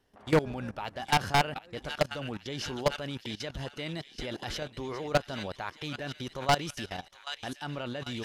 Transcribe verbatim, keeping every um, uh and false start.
يوم بعد آخر يتقدم الجيش الوطني في جبهة هي الأشد عورة وتعقيدا في تضاريسها، الأمر الذي